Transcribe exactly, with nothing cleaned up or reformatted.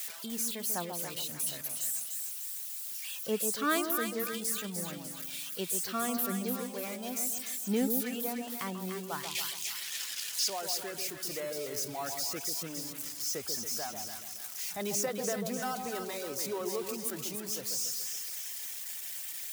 Easter celebration service. It's time for your Easter morning. It's time for new awareness, new freedom, and new life. So our scripture today is Mark sixteen, six and seven. And he said to them, "Do not be amazed. You are looking for Jesus,